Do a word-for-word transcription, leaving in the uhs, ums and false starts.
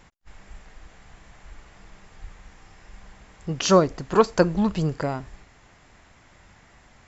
джой ты просто глупенькая